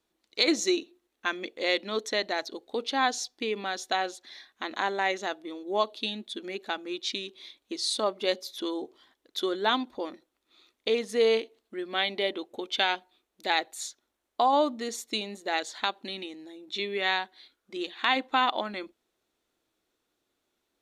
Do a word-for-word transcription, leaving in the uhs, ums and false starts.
Eze noted that Okocha's paymasters and allies have been working to make Amaechi a subject to, to Lampon. Eze reminded Okocha that all these things that's happening in Nigeria, the hyper unemployment